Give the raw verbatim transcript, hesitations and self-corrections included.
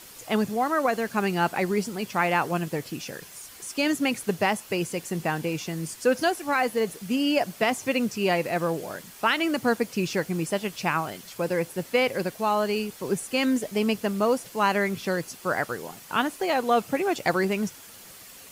And with warmer weather coming up, I recently tried out one of their t-shirts. Skims makes the best basics and foundations, so it's no surprise that it's the best fitting tee I've ever worn. Finding the perfect t-shirt can be such a challenge, whether it's the fit or the quality, but with Skims, they make the most flattering shirts for everyone. Honestly, I love pretty much everything